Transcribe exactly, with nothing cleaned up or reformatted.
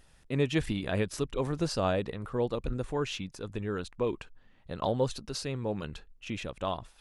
In a jiffy I had slipped over the side and curled up in the foresheets of the nearest boat, and almost at the same moment she shoved off.